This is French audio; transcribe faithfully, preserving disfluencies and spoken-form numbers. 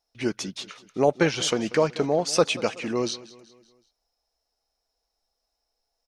antibiotiques l'empêche de soigner correctement sa tuberculose.